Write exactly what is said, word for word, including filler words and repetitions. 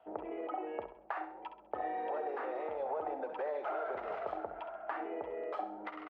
One in the hand, one in the bag, loving it.